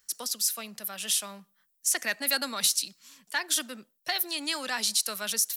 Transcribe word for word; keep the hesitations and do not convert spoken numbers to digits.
sposób swoim towarzyszom sekretne wiadomości, tak żeby pewnie nie urazić towarzystwa